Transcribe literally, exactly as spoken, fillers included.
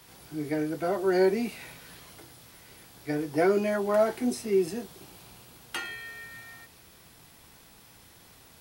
We got it about ready. Got it down there where I can seize it.